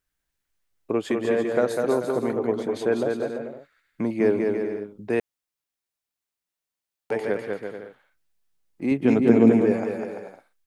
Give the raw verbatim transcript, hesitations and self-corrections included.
Procida de Castro, Camilo José Cela, Miguel de Bejer. Y yo no tengo ni idea.